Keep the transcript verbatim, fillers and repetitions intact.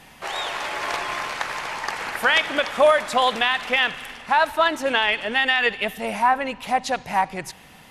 Frank McCourt told Matt Kemp, "Have fun tonight," and then added, "If they have any ketchup packets,